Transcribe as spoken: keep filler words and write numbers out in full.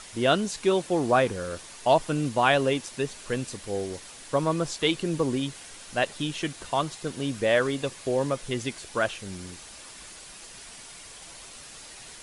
The unskillful writer often violates this principle from a mistaken belief that he should constantly vary the form of his expressions.